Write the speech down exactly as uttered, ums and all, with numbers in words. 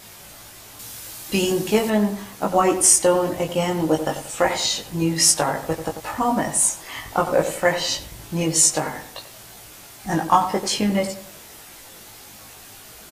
Being given a white stone again with a fresh new start, with the promise of a fresh new start. An opportunity